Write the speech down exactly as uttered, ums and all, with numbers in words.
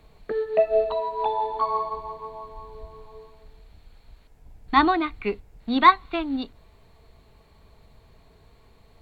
まもなくにばん線に